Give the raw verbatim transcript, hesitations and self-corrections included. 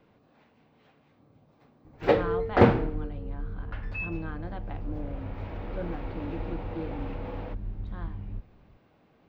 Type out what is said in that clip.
เช้าแปดโมงอะไรเงี้ยค่ะทำงานตั้งแต่แปดโมงจนแบบถึงดึกๆเย็นใช่